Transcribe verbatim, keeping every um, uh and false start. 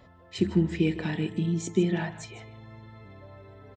și cum fiecare inspirație